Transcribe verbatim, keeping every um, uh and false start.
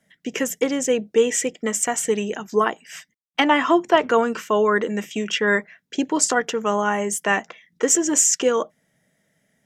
because it is a basic necessity of life. And I hope that going forward in the future, people start to realize that this is a skill